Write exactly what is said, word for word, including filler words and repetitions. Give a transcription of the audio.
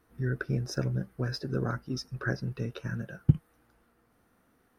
European settlement west of the Rockies in present-day Canada.